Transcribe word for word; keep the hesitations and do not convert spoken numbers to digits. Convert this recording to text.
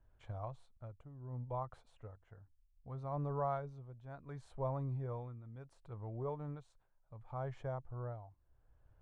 house, a two-room box structure, was on the rise of a gently swelling hill in the midst of a wilderness of high chaparral.